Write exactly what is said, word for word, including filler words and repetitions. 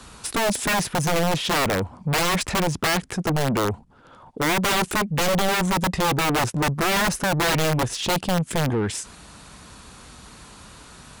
Stoll's face was in his shadow. Marst had his back to the window. Old Elphick, bending over the table, was laboriously writing with shaking fingers.